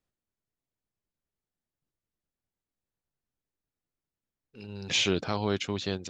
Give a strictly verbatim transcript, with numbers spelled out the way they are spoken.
嗯，是，它会出现